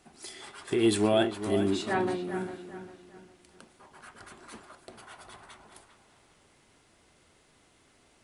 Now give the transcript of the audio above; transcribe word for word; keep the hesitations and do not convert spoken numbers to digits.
If it is right, then